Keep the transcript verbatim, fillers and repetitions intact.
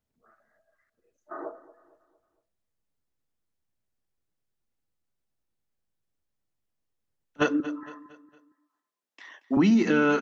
Euh, oui, euh,